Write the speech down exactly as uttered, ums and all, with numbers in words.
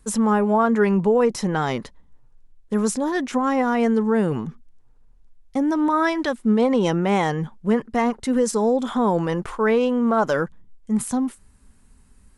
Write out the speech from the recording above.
was my wandering boy tonight. There was not a dry eye in the room. And the mind of many a man went back to his old home and praying mother in some